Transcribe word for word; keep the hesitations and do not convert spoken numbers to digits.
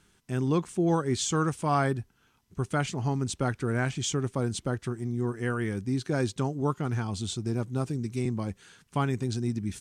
and look for a certified professional home inspector, an ASHI certified inspector in your area. These guys don't work on houses, so they'd have nothing to gain by finding things that need to be